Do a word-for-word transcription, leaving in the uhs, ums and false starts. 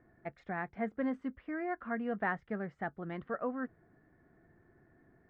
Extract has been a superior cardiovascular supplement for over